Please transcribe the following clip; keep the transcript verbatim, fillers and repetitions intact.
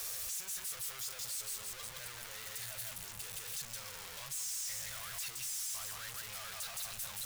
Since it's our first episode, what better way to have people get, get to know us and our tastes by ranking our top ten films